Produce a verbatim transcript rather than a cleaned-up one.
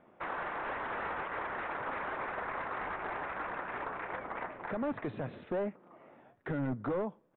Comment est-ce que ça se fait qu'un gars